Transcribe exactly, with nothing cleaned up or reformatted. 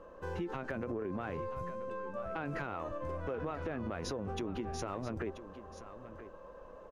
ที่พากันระบุหรือไม่อ่านข่าวเปิดว่าแฟนใหม่ส่งจูงกินสาวอังกฤษ